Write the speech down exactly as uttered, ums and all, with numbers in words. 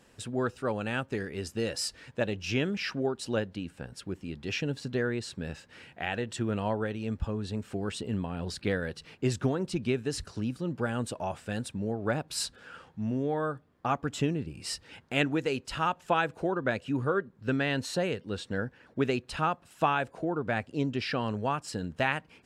worth throwing out there is this, that a Jim Schwartz-led defense with the addition of Za'Darius Smith added to an already imposing force in Myles Garrett is going to give this Cleveland Browns offense more reps, more opportunities. And with a top five quarterback, you heard the man say it, listener, with a top five quarterback in Deshaun Watson, that